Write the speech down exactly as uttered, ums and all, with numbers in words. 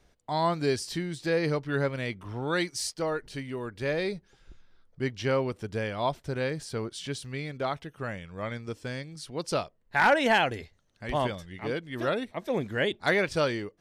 on this Tuesday. Hope you're having a great start to your day. Big Joe with the day off today, so it's just me and Doctor Crane running the things. What's up? Howdy, howdy. How you Pumped. feeling? You good? I'm you fe- ready? I'm feeling great. I got to tell you,